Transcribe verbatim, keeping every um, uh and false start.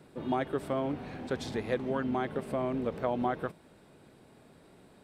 microphone, such as a head-worn microphone, lapel microphone.